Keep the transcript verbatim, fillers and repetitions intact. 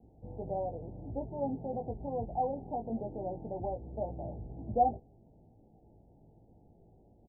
Stability. This will ensure that the tool is always perpendicular to the work surface. Don't